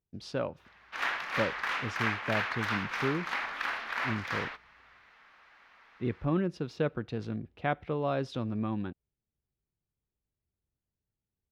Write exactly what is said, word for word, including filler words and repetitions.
himself. But is his baptism true? Unquote. The opponents of separatism capitalized on the moment.